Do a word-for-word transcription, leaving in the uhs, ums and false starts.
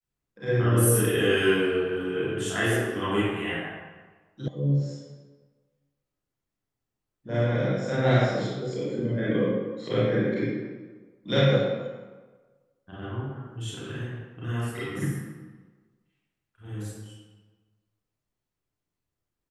بس آه، آه، مش عايزك تراودني يعني. لا بس. لا لا لا، استنى هشوف لك سؤال فيلم حلو أوي، سؤال حلو كده. لا تقلق. اهو مش قلقان، ربنا يستر بس. ربنا يستر.